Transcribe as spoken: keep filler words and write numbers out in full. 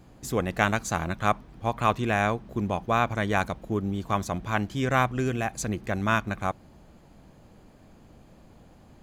ส่วนในการรักษานะครับเพราะคราวที่แล้วคุณบอกว่าภรรยากับคุณมีความสัมพันธ์ที่ราบรื่นและสนิทกันมากนะครับ